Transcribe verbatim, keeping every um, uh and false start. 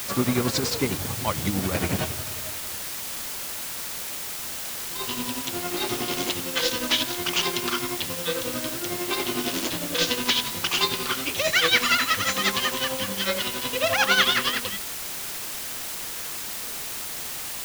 Studios Escape, are you ready?